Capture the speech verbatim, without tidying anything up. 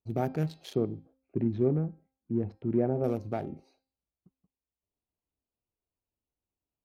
vaques són frisona i asturiana de les Valls.